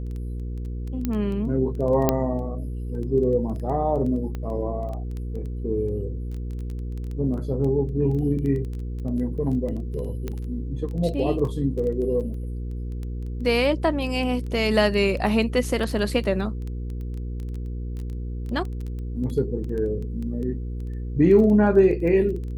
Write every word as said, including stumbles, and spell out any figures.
Uh-huh. Me gustaba El Duro de Matar, me gustaba este bueno, esas de Bruce Willis también fueron buenas todas. Hizo como sí. cuatro o cinco de El Duro de Matar. De él también es este la de Agente cero cero siete, ¿no? ¿No? No sé, porque no vi. Vi una de él